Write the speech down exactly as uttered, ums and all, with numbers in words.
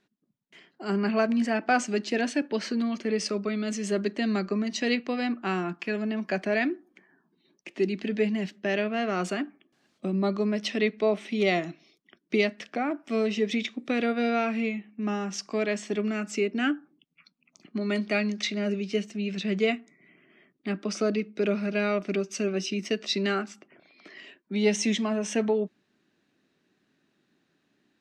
A na hlavní zápas večera se posunul tedy souboj mezi zabitým Magomedem Šaripovem a Kelvinem Kattarem, který proběhne v pérové váze. Magomed Šaripov je pětka v žebříčku pérové váhy, má skóre sedmnáct jedna, momentálně třináct vítězství v řadě. Naposledy prohrál v roce dva tisíce třináct. Vítězství už má za sebou